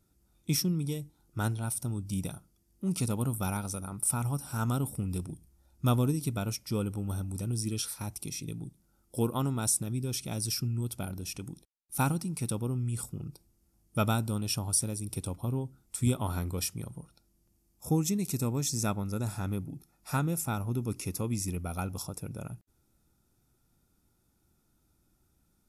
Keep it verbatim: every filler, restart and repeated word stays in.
ایشون میگه من رفتم و دیدم. اون کتابا رو ورق زدم. فرهاد همه رو خونده بود. مواردی که براش جالب و مهم بودن و زیرش خط کشیده بود. قرآن و مثنوی داشت که ازشون نوت برداشته بود. فرهاد این کتابا رو میخوند و بعد دانش حاصل از این کتاب‌ها رو توی آهنگاش می آورد. خورجین کتاباش زبان زده همه بود. همه فرهادو با کتابی زیر بغل به خاطر دارن.